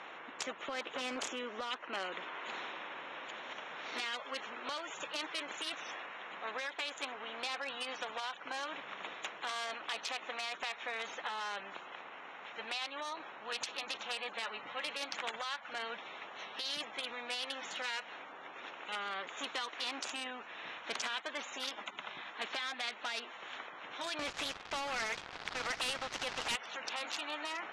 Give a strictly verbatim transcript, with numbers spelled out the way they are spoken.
to put into lock mode. Now, with most infant seats or rear facing, we never use a lock mode. Um, I checked the manufacturer's um, the manual, which indicated that we put it into the lock mode, feed the remaining strap uh, seatbelt into the top of the seat. I found that by pulling the seat forward, we were able to get the extra tension in there.